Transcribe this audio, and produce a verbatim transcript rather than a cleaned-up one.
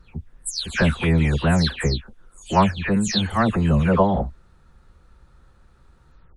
Especially in the Atlantic states, Washington is hardly known at all.